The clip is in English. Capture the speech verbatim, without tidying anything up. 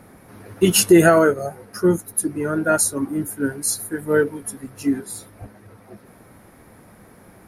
Each day, however, proved to be under some influence favorable to the Jews.